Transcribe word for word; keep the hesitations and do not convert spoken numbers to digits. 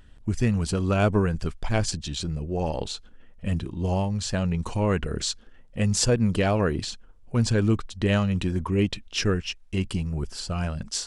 Within was a labyrinth of passages in the walls, and long-sounding corridors, and sudden galleries, whence I looked down into the great church aching with silence.